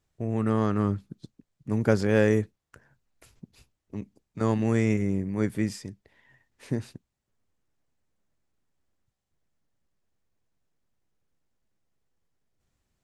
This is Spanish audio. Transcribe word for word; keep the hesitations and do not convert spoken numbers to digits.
Uh, no, no, nunca llegué ahí. Mm, No, muy, muy difícil.